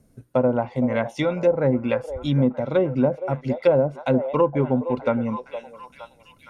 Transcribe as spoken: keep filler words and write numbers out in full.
para la generación de reglas y meta-reglas aplicadas al propio comportamiento.